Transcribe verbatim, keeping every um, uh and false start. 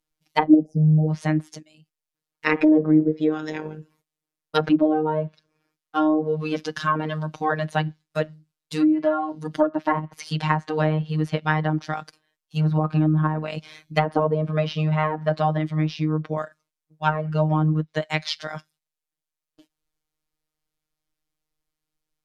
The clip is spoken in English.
That makes more sense to me. I can agree with you on that one. But people are like, oh, well, we have to comment and report. And it's like, but do you though? Report the facts. He passed away. He was hit by a dump truck. He was walking on the highway. That's all the information you have. That's all the information you report. Why go on with the extra?